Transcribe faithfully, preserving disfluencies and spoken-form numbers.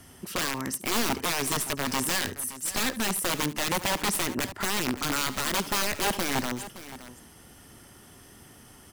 flowers, and irresistible desserts. Start by saving thirty-five percent with Prime on all body care and candles.